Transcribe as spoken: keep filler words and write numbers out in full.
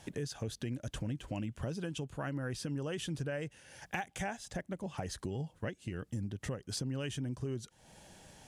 is hosting a twenty twenty presidential primary simulation today at Cass Technical High School right here in Detroit. The simulation includes